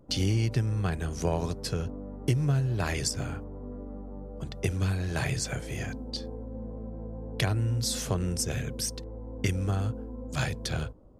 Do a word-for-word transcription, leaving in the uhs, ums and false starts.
mit jedem meiner Worte immer leiser und immer leiser wird, ganz von selbst immer weiter